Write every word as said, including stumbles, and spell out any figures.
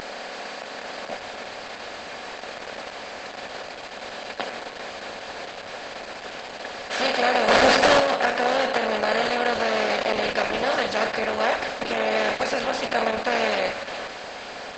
Sí, claro, justo acabo de terminar el libro de En el camino de Jack Kerouac, que pues es básicamente